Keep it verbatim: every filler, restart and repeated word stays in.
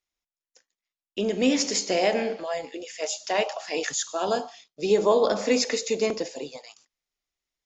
Yn de measte stêden mei in universiteit of hegeskoalle wie wol in Fryske studinteferiening.